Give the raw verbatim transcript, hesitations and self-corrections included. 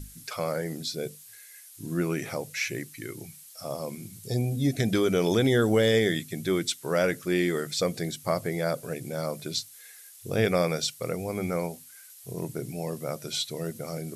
times that really help shape you. Um, and you can do it in a linear way, or you can do it sporadically, or if something's popping out right now, just lay it on us. But I want to know a little bit more about the story behind